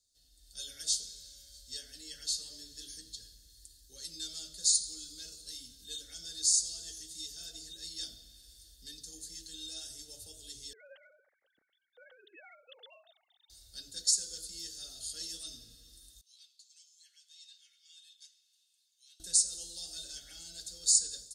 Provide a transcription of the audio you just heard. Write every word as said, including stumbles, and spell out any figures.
العشر يعني عشر من ذي الحجة، وإنما كسب المرء للعمل الصالح في هذه الأيام من توفيق الله وفضله أن تكسب فيها خيرا، وأن تنوع بين أعمال البر، وأن تسأل الله الأعانة والسداد.